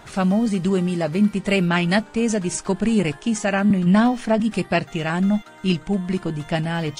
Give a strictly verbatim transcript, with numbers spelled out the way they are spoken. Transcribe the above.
Famosi duemilaventitré, ma in attesa di scoprire chi saranno i naufraghi che partiranno, il pubblico di Canale